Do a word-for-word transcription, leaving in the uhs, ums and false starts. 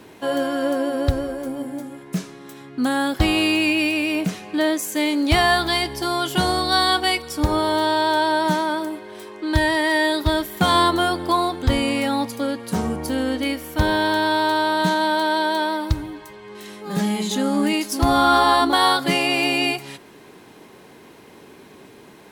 Marie, le Seigneur est toujours avec toi, mère, femme comblée entre toutes les femmes. Réjouis-toi, Marie.